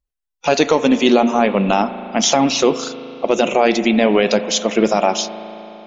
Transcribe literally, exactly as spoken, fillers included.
Paid â gofyn i fi lanhau hwnna, mae'n llawn llwch, a byddai'n rhaid i fi newid a gwisgo rhywbeth arall.